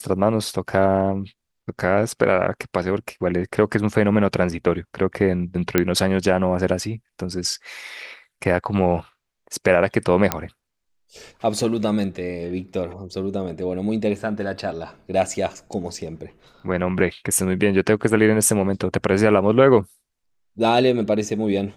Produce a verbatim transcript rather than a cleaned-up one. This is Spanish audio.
nuestras manos, toca, toca esperar a que pase porque igual es- creo que es un fenómeno transitorio. Creo que en- dentro de unos años ya no va a ser así. Entonces queda como esperar a que todo mejore. Absolutamente, Víctor, absolutamente. Bueno, muy interesante la charla. Gracias, como siempre. Bueno, hombre, que estés muy bien. Yo tengo que salir en este momento. ¿Te parece si hablamos luego? Dale, me parece muy bien.